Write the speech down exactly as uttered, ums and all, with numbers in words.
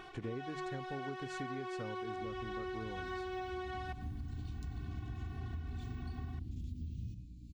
Today this temple with the city itself is nothing but ruins.